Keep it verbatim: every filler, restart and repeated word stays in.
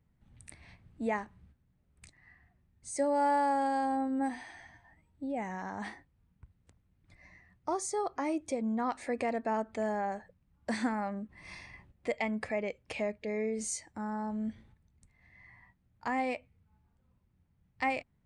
Yeah. So um yeah. Also, I did not forget about the um the end credit characters. Um I I